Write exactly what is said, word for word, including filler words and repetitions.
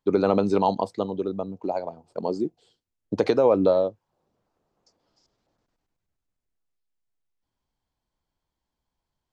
دول اللي انا بنزل معاهم اصلا، ودول اللي بعمل كل حاجه معاهم. فاهم قصدي؟ انت كده ولا؟